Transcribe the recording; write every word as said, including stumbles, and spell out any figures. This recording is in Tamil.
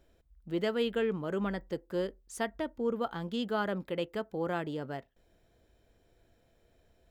விதவைகள் மறுமணத்துக்கு சட்டப்பூர்வ அங்கீகாரம் கிடைக்க போராடியவர்.